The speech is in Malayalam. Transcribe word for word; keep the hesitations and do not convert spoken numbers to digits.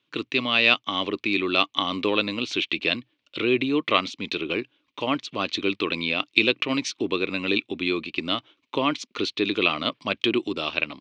കൃത്യമായ ആവൃത്തിയിലുള്ള ആന്ദോളനങ്ങൾ സൃഷ്ടിക്കാൻ റേഡിയോ ട്രാൻസ്മിറ്ററുകൾ, ക്വാർട്സ് വാച്ചുകൾ തുടങ്ങിയ ഇലക്ട്രോണിക്സ് ഉപകരണങ്ങളിൽ ഉപയോഗിക്കുന്ന ക്വാർട്സ് ക്രിസ്റ്റലുകളാണ് മറ്റൊരു ഉദാഹരണം.